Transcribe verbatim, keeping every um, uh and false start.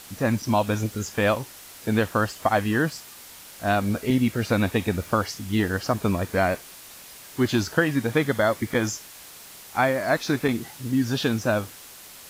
ten small businesses fail in their first five years. Um, eighty percent, I think, in the first year, something like that, which is crazy to think about because I actually think musicians have